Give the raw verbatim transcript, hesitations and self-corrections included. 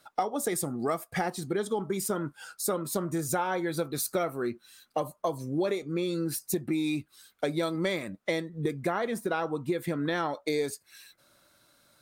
I would say some rough patches, but there's going to be some some some desires of discovery of, of what it means to be a young man. And the guidance that I would give him now is